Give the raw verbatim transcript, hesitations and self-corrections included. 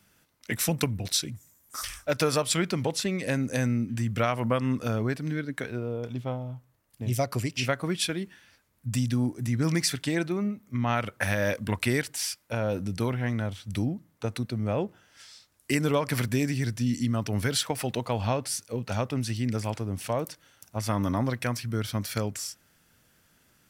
Ik vond het een botsing. Het was absoluut een botsing. En, en die brave man, uh, hoe heet hem nu weer? Uh, Liva... nee. Livakovic. Livakovic, sorry. Die, doe, die wil niks verkeerd doen, maar hij blokkeert uh, de doorgang naar doel. Dat doet hem wel. Eender welke verdediger die iemand omverschoffelt, ook al houdt, houdt hem zich in, dat is altijd een fout. Als dat aan de andere kant gebeurt van het veld...